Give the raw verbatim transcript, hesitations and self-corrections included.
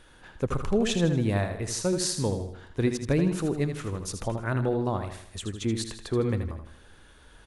The proportion in the air is so small that its baneful influence upon animal life is reduced to a minimum.